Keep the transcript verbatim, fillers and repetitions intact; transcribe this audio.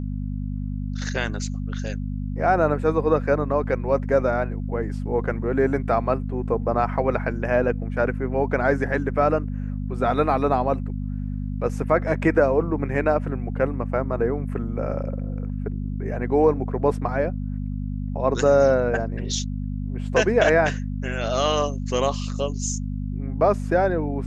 خان يا صاحبي خان. يعني انا مش عايز اخدها خيانه، ان هو كان واد جدع يعني وكويس، وهو كان بيقول لي ايه اللي انت عملته، طب انا هحاول احلها لك ومش عارف ايه، فهو كان عايز يحل فعلا وزعلان على اللي انا عملته. بس فجأة كده اقول له من هنا اقفل المكالمة، فاهم؟ الاقيهم في ال في ال يعني جوه الميكروباص معايا. الحوار ده يعني مش مش طبيعي يعني. اه بصراحة خالص. بس يعني